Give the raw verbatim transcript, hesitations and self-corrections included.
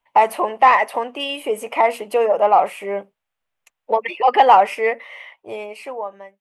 哎，从大从第一学期开始就有的老师，我们有个老师，也是我们